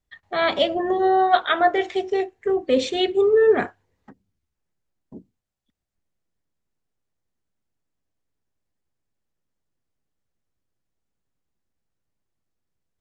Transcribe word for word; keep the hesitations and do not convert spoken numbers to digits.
আহ, এগুলো আমাদের থেকে একটু বেশিই ভিন্ন না?